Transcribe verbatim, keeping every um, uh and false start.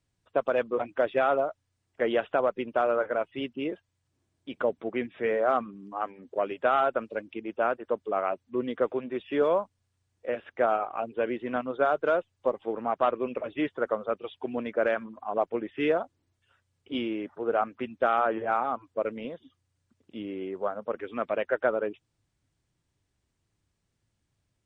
aquesta paret blanquejada que ja estava pintada de grafitis i que ho puguin fer amb, amb qualitat, amb tranquil·litat i tot plegat. L'única condició és que ens avisin a nosaltres per formar part d'un registre que nosaltres comunicarem a la policia i podran pintar allà amb permís i, bueno, perquè és una paret que quedarà